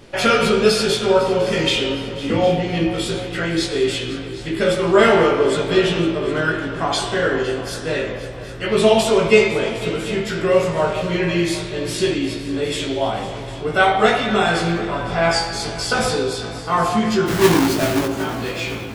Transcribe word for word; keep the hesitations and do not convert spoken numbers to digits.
I've chosen this historic location, the old Union Pacific train station, because the railroad was a vision of American prosperity in its day. It was also a gateway to the future growth of our communities and cities nationwide. Without recognizing our past successes, our future dreams have no foundation.